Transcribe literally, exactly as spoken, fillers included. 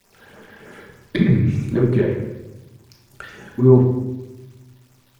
Okay. We will